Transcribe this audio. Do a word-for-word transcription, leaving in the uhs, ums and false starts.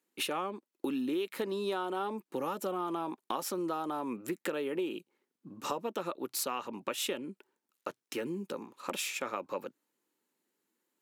शाम् उल्लेखनीयानां पुरातनानाम् आसन्दानां विक्रयणे भवतः उत्साहं पश्यन् अत्यन्तं हर्षः अभवत्।